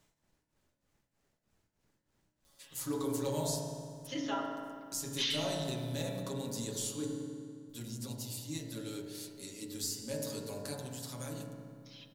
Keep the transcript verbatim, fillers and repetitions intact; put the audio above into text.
Flo comme Florence? C'est ça. Cet état, il est même, comment dire, souhait de l'identifier de le, et, et de s'y mettre dans le cadre du travail?